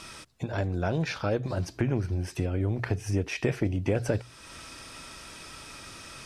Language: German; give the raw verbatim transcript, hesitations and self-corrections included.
In einem langen Schreiben ans Bildungsministerium kritisiert Steffi die derzeitige